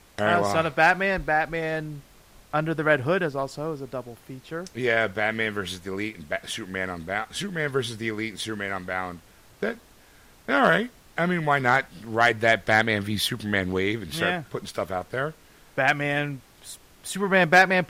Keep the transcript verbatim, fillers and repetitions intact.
All right, uh, well. Son of Batman, Batman Under the Red Hood is also is a double feature. Yeah, Batman versus the Elite and ba- Superman Unbound. Superman versus the Elite and Superman Unbound. That, all right. I mean, why not ride that Batman v Superman wave and start yeah. putting stuff out there? Batman, Superman, Batman